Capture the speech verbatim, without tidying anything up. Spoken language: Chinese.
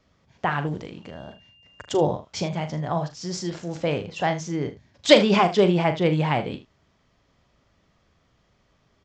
大陆的一个做现在真的哦知识付费算是最厉害最厉害最厉害的